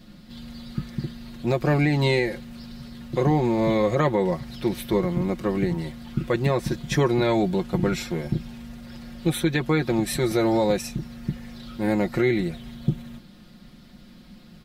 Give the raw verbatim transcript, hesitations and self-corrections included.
В направлении Ром, Грабова, в ту сторону направлении, поднялся черное облако большое. Ну, судя по этому, все взорвалось, наверное, крылья.